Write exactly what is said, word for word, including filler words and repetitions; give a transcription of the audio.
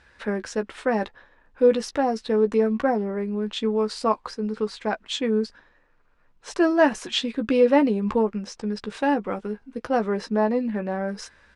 for except Fred, who despised her with the umbrella ring when she wore socks and little strapped shoes, still less that she could be of any importance to Mister Fairbrother, the cleverest man in her Narrows.